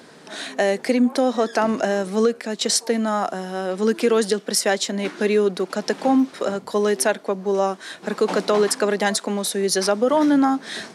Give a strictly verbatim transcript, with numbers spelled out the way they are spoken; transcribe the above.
Крім того, там велика частина, великий розділ присвячений періоду катакомб, коли церква була греко-католицька в Радянському Союзі заборонена.